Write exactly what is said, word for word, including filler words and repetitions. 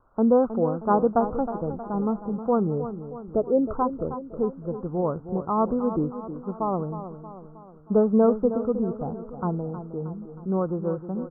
and therefore, guided by precedent, I must inform you that in practice, cases of divorce may all be reduced to the following. There's no physical defect, I may assume, nor desertion,